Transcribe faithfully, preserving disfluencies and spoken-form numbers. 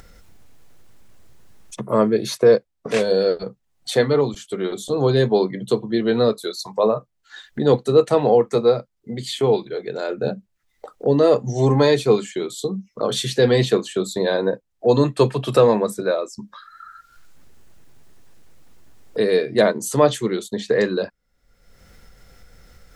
Abi işte e, çember oluşturuyorsun. Voleybol gibi topu birbirine atıyorsun falan. Bir noktada tam ortada bir kişi oluyor genelde. Ona vurmaya çalışıyorsun. Ama şişlemeye çalışıyorsun yani. Onun topu tutamaması lazım. E, yani smaç vuruyorsun işte elle.